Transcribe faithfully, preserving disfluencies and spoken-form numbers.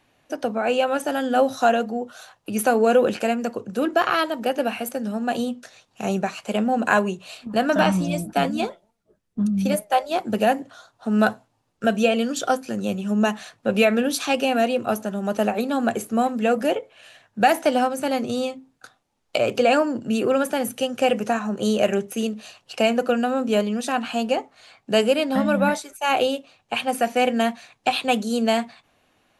طبيعية مثلا لو خرجوا يصوروا الكلام ده كله، دول بقى انا بجد بحس ان هما ايه، يعني بحترمهم قوي. لما بقى في ناس محترمين، أيوة. تانية، في ناس أمم. تانية بجد هما ما بيعلنوش اصلا، يعني هما ما بيعملوش حاجة يا مريم اصلا، هما طالعين هما اسمهم بلوجر، بس اللي هو مثلا ايه، آه، تلاقيهم بيقولوا مثلا سكين كير بتاعهم ايه، الروتين، الكلام ده كله، انهم ما بيعلنوش عن حاجة. ده غير ان هم أيوة. اربعة وعشرين ساعة ايه، احنا سافرنا، احنا جينا،